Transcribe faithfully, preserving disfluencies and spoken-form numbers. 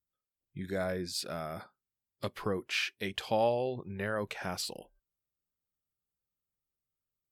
you guys uh, approach a tall, narrow castle.